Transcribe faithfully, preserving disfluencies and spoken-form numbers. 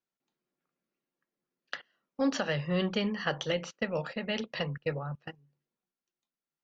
Unsere Hündin hat letzte Woche Welpen geworfen.